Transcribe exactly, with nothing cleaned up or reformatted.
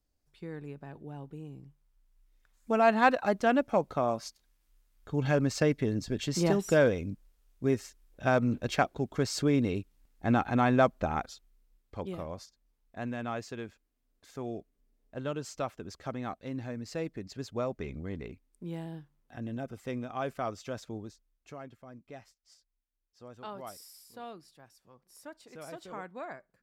purely about well-being. Well, I'd had I'd done a podcast called Homo Sapiens, which is still yes. going, with um, a chap called Chris Sweeney, and I, and I loved that podcast. Yeah. And then I sort of thought a lot of stuff that was coming up in Homo Sapiens was well-being, really. Yeah. And another thing that I found stressful was trying to find guests. So I thought, oh, right, it's so stressful. It's such it's so such thought, hard work.